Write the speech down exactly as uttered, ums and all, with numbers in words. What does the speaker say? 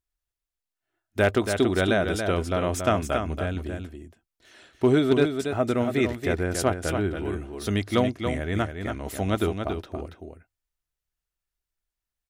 Där tog Där stora läderstövlar av standardmodell vid. På huvudet, På huvudet hade de virkade, virkade svarta, svarta luvor som gick långt ner i nacken och fångade upp allt hår. hår.